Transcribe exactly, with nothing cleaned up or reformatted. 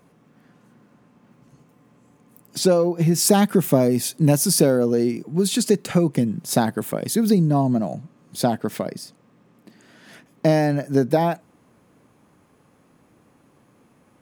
So his sacrifice necessarily was just a token sacrifice. It was a nominal sacrifice. And that that